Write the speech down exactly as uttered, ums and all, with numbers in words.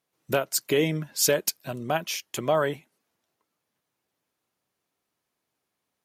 That's game, set and match to Murray.